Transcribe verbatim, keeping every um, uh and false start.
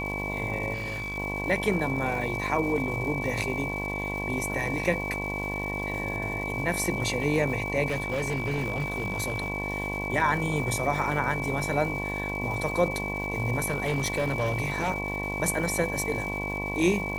آه لكن لما يتحول لهروب داخلي بيستهلكك. آه النفس البشرية محتاجة توازن بين العمق والبساطة. يعني بصراحة أنا عندي مثلا معتقد إن مثلا أي مشكلة أنا بواجهها بسأل نفسي ثلاث أسئلة: إيه